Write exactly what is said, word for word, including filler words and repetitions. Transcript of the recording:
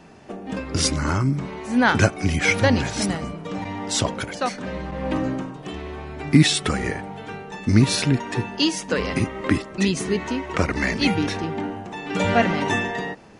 Znam, Znam da ništa, da ništa ne, znam. ne znam. Sokrat. Sokrat. Isto je misliti, Isto je i biti. Misliti Parmenid. i biti. Parmenid.